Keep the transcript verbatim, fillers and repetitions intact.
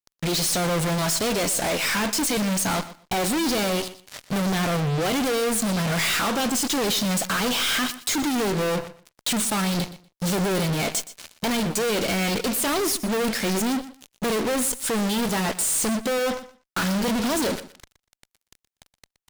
ready to start over in Las Vegas, I had to say to myself, every day, no matter what it is, no matter how bad the situation is, I have to be able to find the good in it. And I did, and it sounds really crazy, but it was, for me, that simple, I'm going to be positive.